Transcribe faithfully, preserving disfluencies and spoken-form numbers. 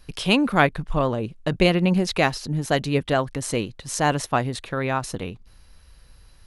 "King," cried Cropole, abandoning his guest and his idea of delicacy to satisfy his curiosity.